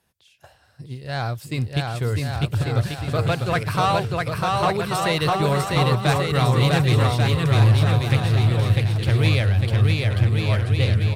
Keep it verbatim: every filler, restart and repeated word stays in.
Yeah, I've seen yeah, pictures. Yeah, pictures. pictures. But, but like how, like how, how would you say that your background, background, background, background, career, and career, and career, career,